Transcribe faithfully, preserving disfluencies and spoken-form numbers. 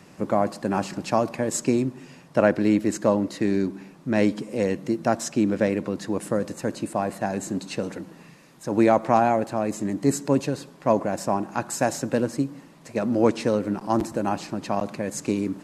regard to the National Childcare Scheme that I believe is going to make uh, th- that scheme available to a further thirty-five thousand children. So we are prioritising in this budget progress on accessibility to get more children onto the National Childcare Scheme